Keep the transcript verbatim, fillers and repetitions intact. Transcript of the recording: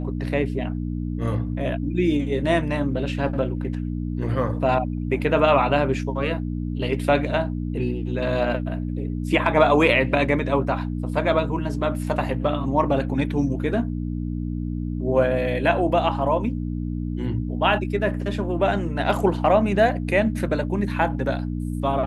كنت خايف يعني. اه. آه، قالوا لي نام نام بلاش هبل وكده. اها. فبعد كده بقى بعدها بشويه لقيت فجاه ال- آه، في حاجه بقى وقعت بقى جامد قوي تحت. ففجاه بقى كل الناس بقى فتحت بقى انوار بلكونتهم وكده، ولقوا بقى حرامي. امم. وبعد كده اكتشفوا بقى ان اخو الحرامي ده كان في بلكونه حد بقى.